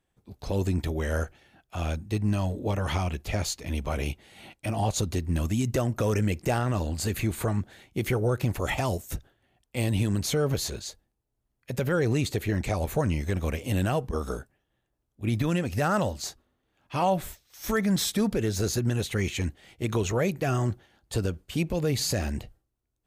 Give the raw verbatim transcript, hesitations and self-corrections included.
clothing to wear, uh, didn't know what or how to test anybody, and also didn't know that you don't go to McDonald's if you from if you're working for health and human services. At the very least, if you're in California, you're going to go to In-N-Out Burger. What are you doing at McDonald's? How friggin' stupid is this administration? It goes right down to the people they send